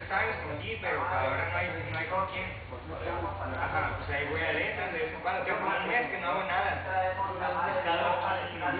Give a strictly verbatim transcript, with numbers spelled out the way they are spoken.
Sabes, allí, pero ahora no hay, no hay con quién. Ajá, pues ahí voy a leer, cuando tengo un mes que no hago nada.